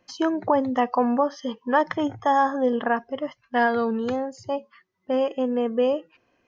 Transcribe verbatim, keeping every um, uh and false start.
La canción cuenta con voces no acreditadas del rapero estadounidense P N B